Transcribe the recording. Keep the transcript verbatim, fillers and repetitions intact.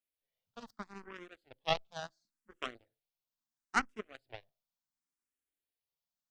Thanks for everybody listening to podcasts. We're fine here. I'm Tim Westman.